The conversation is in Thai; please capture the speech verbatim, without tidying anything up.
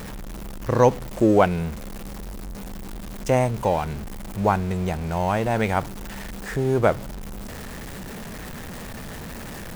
รบกวนแจ้งก่อนวันหนึ่งอย่างน้อยได้ไหมครับคือแบบ